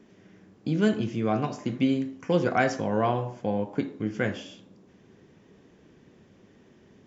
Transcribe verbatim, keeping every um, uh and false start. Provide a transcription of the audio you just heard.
even if you are not sleepy close your eyes for a while for a quick refresh